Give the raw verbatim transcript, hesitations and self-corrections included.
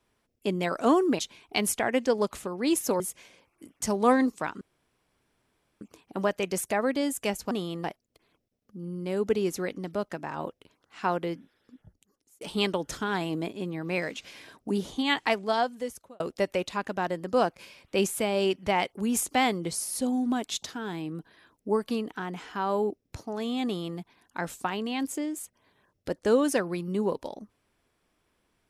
in their own marriage and started to look for resources to learn from. And what they discovered is, guess what? But nobody has written a book about how to handle time in your marriage. We ha- I love this quote that they talk about in the book. They say that we spend so much time working on how planning our finances, but those are renewable.